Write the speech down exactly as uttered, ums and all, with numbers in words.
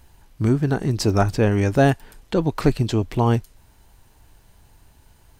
moving that into that area there, double clicking to apply,